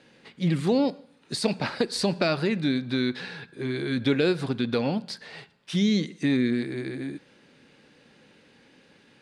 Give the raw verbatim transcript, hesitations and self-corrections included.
ils vont s'emparer de, de, euh, de l'œuvre de Dante qui... Euh,